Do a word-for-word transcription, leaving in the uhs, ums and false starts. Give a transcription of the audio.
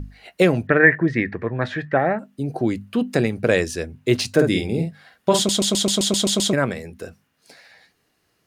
È un prerequisito per una società in cui tutte le imprese e i cittadini possono pienamente.